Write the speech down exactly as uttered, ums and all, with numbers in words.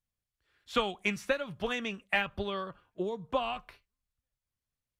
So instead of blaming Epler or Buck,